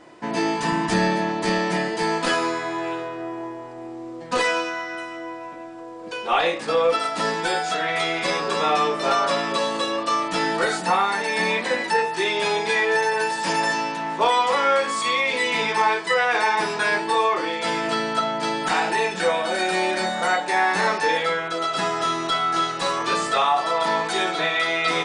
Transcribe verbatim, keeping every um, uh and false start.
I took the train to Belfast, first time in fifteen years, for to see my friend and Glory, and enjoy the crack and beer. The stop you made